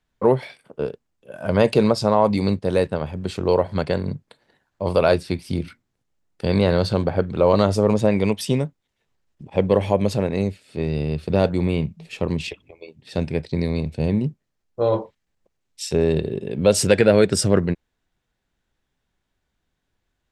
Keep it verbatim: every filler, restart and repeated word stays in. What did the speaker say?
اروح آه، اماكن مثلا اقعد يومين ثلاثه، ما احبش اللي هو اروح مكان افضل قاعد فيه كتير. فاهمني؟ يعني مثلا بحب لو انا هسافر مثلا جنوب سيناء، بحب اروح اقعد مثلا ايه في في دهب يومين، في شرم الشيخ يومين، في سانت كاترين يومين. فاهمني؟ اه. بس بس ده كده هوايه السفر.